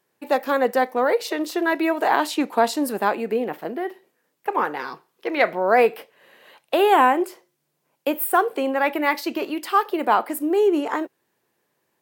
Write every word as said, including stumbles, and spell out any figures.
that kind of declaration, shouldn't I be able to ask you questions without you being offended? Come on now, give me a break. And it's something that I can actually get you talking about, because maybe I'm